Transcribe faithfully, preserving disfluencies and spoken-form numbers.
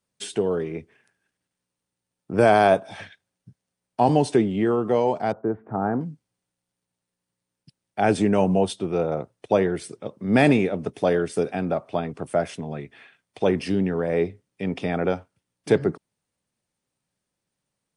story that almost a year ago at this time, as you know, most of the players, many of the players that end up playing professionally play junior A in Canada, typically.